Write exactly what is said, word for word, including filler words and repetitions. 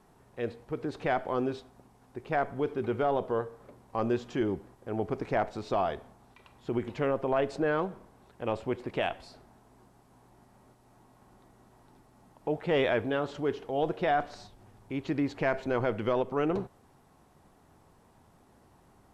and put this cap on this, the cap with the developer on this tube, and we'll put the caps aside. So we can turn out the lights now, and I'll switch the caps. Okay, I've now switched all the caps. Each of these caps now have developer in them.